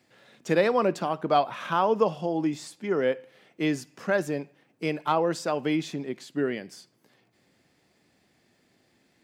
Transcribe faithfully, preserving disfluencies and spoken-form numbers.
Today I want to talk about how the Holy Spirit is present in our salvation experience.